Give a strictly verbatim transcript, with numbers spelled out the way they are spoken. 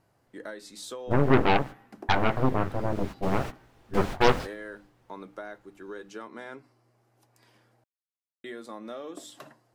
your icy sole. There on the back with your red Jumpman. Videos on those.